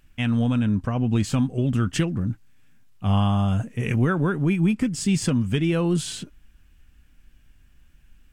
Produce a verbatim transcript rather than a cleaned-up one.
man, woman, and probably some older children. Uh, where, where we we could see some videos